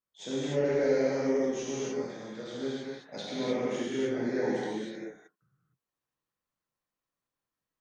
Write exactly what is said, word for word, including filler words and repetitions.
Seminarrek elaboratu zuen matematikarenez azpimarratu zituen agiria guztiak.